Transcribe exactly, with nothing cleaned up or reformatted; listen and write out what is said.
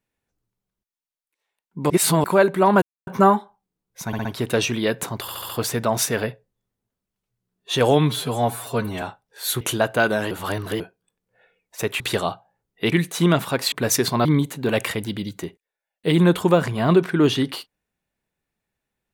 Bon, et son quoi le plan maintenant ? S'inquiéta Juliette entre ses dents serrées. Jérôme se renfrogna, s'outlata d'un vrai nerveux. C'est pira, et l'ultime infraction plaçait son limite de la crédibilité, et il ne trouva rien de plus logique